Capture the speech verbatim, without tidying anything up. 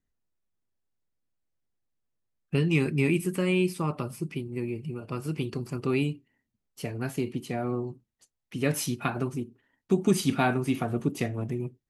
可能你有你有一直在刷短视频的原因嘛？短视频通常都会讲那些比较比较奇葩的东西，不不奇葩的东西反而不讲了，对吧？